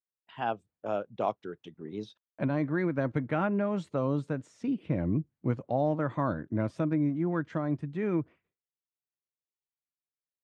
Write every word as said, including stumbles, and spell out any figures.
have uh, doctorate degrees. And I agree with that. But God knows those that seek him with all their heart. Now, something that you were trying to do